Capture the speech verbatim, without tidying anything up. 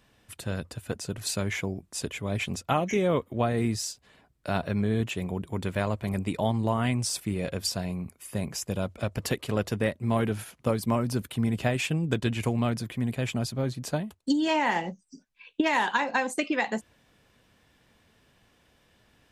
to, to fit sort of social situations. Are there ways uh, emerging or, or developing in the online sphere of saying thanks that are, are particular to that mode of those modes of communication, the digital modes of communication, I suppose you'd say? Yes. Yeah, I, I was thinking about this